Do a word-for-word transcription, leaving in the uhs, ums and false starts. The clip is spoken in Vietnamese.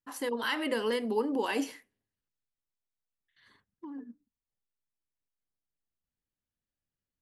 Sale mãi mới được lên bốn buổi.